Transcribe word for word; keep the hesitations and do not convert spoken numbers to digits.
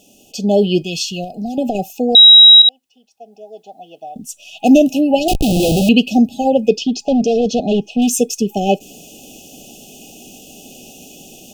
to know you this year at one of our four Teach Them Diligently events. And then throughout the year, when you become part of the Teach Them Diligently three sixty-five